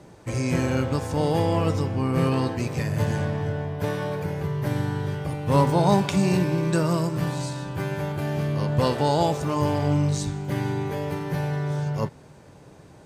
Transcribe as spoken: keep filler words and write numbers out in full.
Here before the world began, above all kingdoms, above all thrones,